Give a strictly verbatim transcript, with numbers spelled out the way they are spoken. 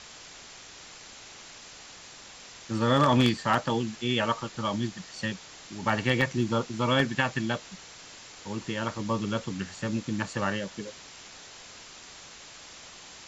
زراير قميص، فقعدت اقول ايه علاقه القميص بالحساب. وبعد كده جات لي زر- زراير بتاعه اللابتوب، فقلت ايه علاقه برضه اللابتوب بالحساب، ممكن نحسب عليه او كده.